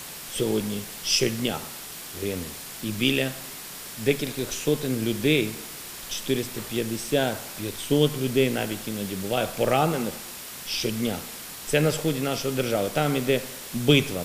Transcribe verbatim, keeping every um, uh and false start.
Сьогодні щодня гине і біля декількох сотень людей, чотириста п'ятдесят - п'ятсот людей навіть іноді буває, поранених щодня. Це на сході нашої держави, там іде битва.